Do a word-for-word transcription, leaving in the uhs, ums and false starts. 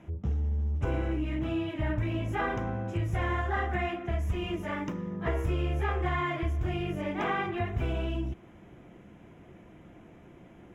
Do you need a reason to celebrate the season? A season that is pleasing and you're thinking